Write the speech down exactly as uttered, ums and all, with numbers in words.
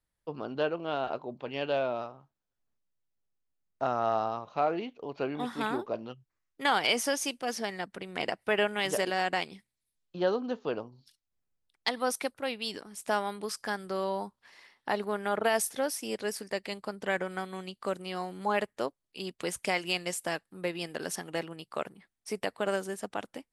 los mandaron a acompañar a, a Hagrid, o también me estoy Ajá. equivocando. No, eso sí pasó en la primera, pero no es Ya, de la araña. ¿y a dónde fueron? Al bosque prohibido. Estaban buscando algunos rastros y resulta que encontraron a un unicornio muerto y pues que alguien le está bebiendo la sangre al unicornio. ¿Sí te acuerdas de esa parte?